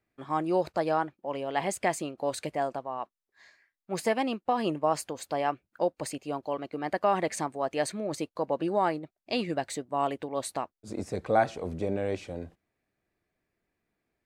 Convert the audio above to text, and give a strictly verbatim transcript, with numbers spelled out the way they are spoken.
Vanhaan johtajaan oli jo lähes käsin kosketeltavaa. Musevenin pahin vastustaja, opposition kolmekymmentäkahdeksanvuotias muusikko Bobi Wine, ei hyväksy vaalitulosta. It's a clash of generation.